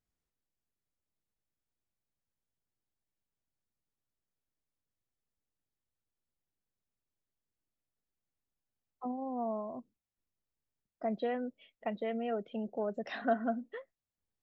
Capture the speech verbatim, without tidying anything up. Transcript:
哦，感觉感觉没有听过这个。